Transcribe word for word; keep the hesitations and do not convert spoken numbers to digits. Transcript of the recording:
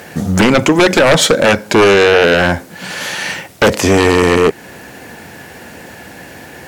Mener du virkelig også, at, øh, at øh